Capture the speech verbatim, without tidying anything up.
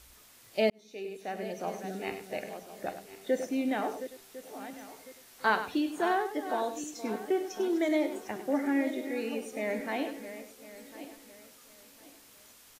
And shade seven is also the max there. So, just so you know. Uh, pizza defaults to fifteen minutes at four hundred degrees Fahrenheit.